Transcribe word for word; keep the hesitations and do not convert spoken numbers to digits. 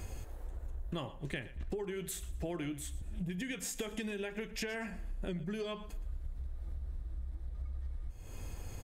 No, okay. Poor dudes, poor dudes. Did you get stuck in the electric chair and blew up?